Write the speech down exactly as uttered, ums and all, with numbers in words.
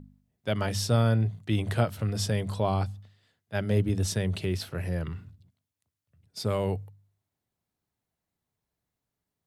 that my son, being cut from the same cloth, that may be the same case for him. So